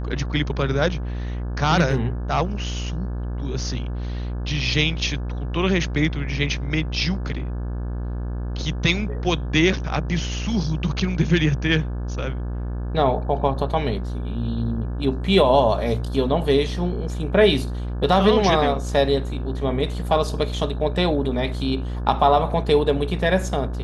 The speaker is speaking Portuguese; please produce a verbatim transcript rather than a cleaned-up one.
adquirir popularidade, cara, uhum. tá um surto, assim, de gente, com todo respeito, de gente medíocre, que tem um poder absurdo que não deveria ter, sabe? Não, concordo totalmente. E, e o pior é que eu não vejo um fim pra isso. Eu tava não, vendo uma série ultimamente que fala sobre a questão de conteúdo, né? Que a palavra conteúdo é muito interessante.